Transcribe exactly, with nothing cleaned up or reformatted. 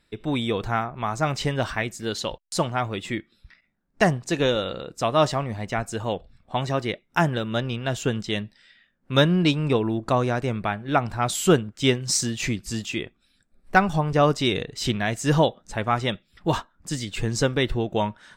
也不疑有他，马上牵着孩子的手送他回去。但这个找到小女孩家之后，黄小姐按了门铃那瞬间，门铃有如高压电般，让她瞬间失去知觉。当黄小姐醒来之后，才发现哇，自己全身被脱光，